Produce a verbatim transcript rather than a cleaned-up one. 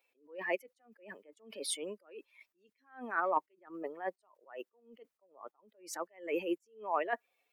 會喺即將舉行嘅中期選舉，以卡瓦諾嘅任命咧作為攻擊共和黨對手嘅利器之外咧，